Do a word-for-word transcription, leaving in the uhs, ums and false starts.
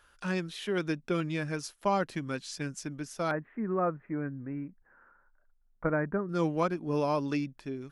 I am sure that Doña has far too much sense, and besides, she loves you and me. But I don't know what it will all lead to.